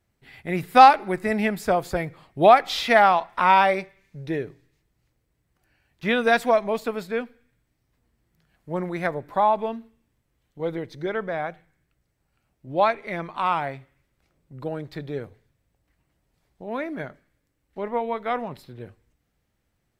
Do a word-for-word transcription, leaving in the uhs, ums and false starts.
And he thought within himself, saying, what shall I do? Do you know that's what most of us do? When we have a problem, whether it's good or bad, what am I going to do? Well, wait a minute. What about what God wants to do?